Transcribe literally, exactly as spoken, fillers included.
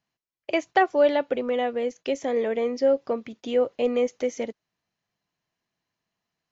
Esta fue la primera vez que San Lorenzo compitió en este certamen.